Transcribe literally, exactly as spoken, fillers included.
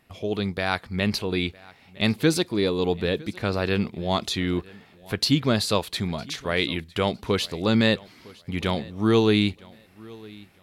holding back mentally and physically a little bit because I didn't want to fatigue myself too much, right? You don't push the limit. You don't really